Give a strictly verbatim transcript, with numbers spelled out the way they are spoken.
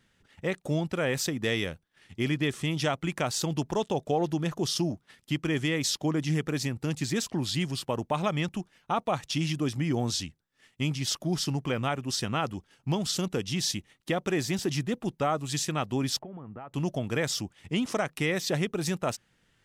é contra essa ideia. Ele defende a aplicação do protocolo do Mercosul, que prevê a escolha de representantes exclusivos para o parlamento a partir de dois mil e onze. Em discurso no plenário do Senado, Mão Santa disse que a presença de deputados e senadores com mandato no Congresso enfraquece a representação